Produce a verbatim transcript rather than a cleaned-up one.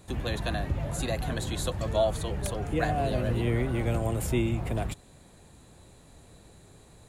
Two players kind of see that chemistry so evolve so so yeah, rapidly already. You're, you're going to want to see connection.